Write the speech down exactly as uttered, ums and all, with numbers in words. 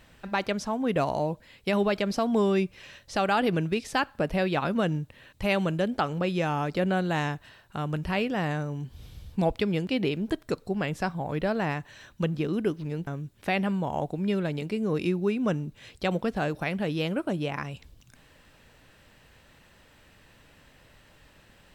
ba trăm sáu mươi độ, Yahoo ba trăm sáu mươi. Sau đó thì mình viết sách và theo dõi mình, theo mình đến tận bây giờ. Cho nên là uh, mình thấy là một trong những cái điểm tích cực của mạng xã hội đó là mình giữ được những uh, fan hâm mộ cũng như là những cái người yêu quý mình trong một cái thời khoảng thời gian rất là dài.